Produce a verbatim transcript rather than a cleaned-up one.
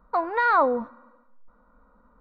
Oh no!